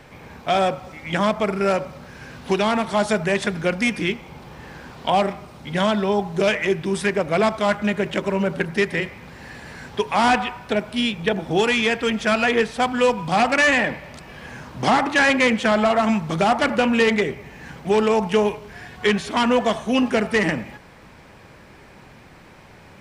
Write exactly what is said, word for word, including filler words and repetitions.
यहाँ पर खुदा न खासा दहशत गर्दी थी और यहाँ लोग एक दूसरे का गला काटने के चक्रों में फिरते थे। तो आज तरक्की जब हो रही है तो इंशाल्लाह ये सब लोग भाग रहे हैं, भाग जाएंगे इंशाल्लाह, और हम भगाकर दम लेंगे वो लोग जो इंसानों का खून करते हैं।